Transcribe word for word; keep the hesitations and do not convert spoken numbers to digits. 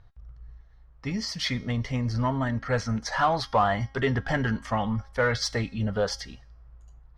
The institute maintains an online presence housed by, but independent from, Ferris State University.